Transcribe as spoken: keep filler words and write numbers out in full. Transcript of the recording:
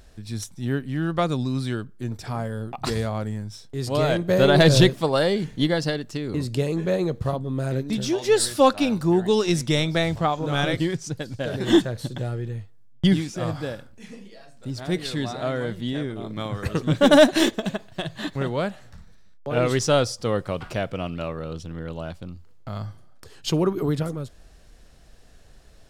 It just you're you're about to lose your entire gay audience. Is gangbang that I had Chick-fil-A? You guys had it too. Is gangbang a problematic? Did you just fucking Google is gangbang problematic? No, you said that. Text to Davide. You, you said oh. that. These pictures are of you. Wait, what? Uh, we saw a store called Capping on Melrose, and we were laughing. Uh, so what are we, are we talking about?